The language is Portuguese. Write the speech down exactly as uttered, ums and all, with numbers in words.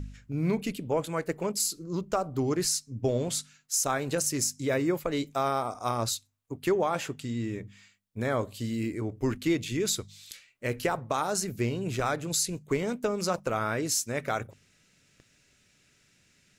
No kickbox, no Muay Thai, quantos lutadores bons saem de Assis? E aí eu falei, a, a, o que eu acho que, né, o, que, o porquê disso é que a base vem já de uns cinquenta anos atrás, né, cara?